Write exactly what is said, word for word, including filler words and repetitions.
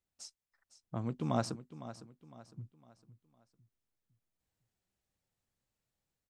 Mas muito massa, muito massa, muito massa, muito massa, muito massa.